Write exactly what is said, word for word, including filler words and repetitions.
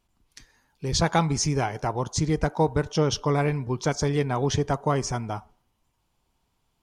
Lesakan bizi da eta Bortzirietako bertso eskolaren bultzatzaile nagusietakoa izan da.